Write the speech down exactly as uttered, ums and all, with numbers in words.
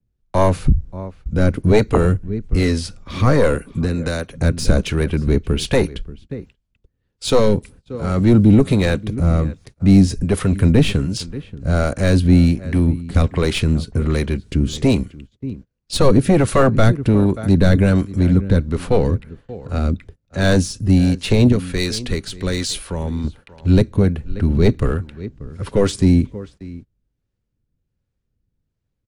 of that vapor is higher than that at saturated vapor state. So uh, we will be looking at uh, these different conditions uh, as we do calculations related to steam. So if you refer back to the diagram we looked at before, uh, as the change of phase takes place from liquid to vapor, of course the